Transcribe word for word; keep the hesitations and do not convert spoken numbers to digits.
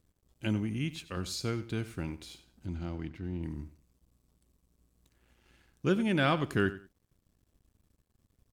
And we each are so different in how we dream. Living in Albuquerque